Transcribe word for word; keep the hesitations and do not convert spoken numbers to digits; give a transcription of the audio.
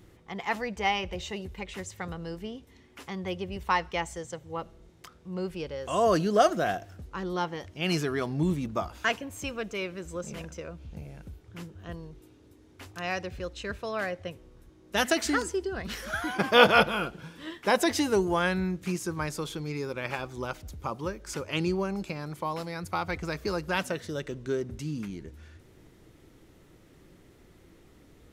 And every day they show you pictures from a movie and they give you five guesses of what movie it is. Oh, you love that. I love it. Annie's a real movie buff. I can see what Dave is listening yeah. to. Yeah. And, and I either feel cheerful or I think, that's actually, how's he doing? That's actually the one piece of my social media that I have left public. So anyone can follow me on Spotify because I feel like that's actually like a good deed.